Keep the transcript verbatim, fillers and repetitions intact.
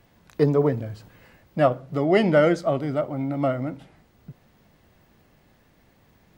in the windows. Now, the windows, I'll do that one in a moment.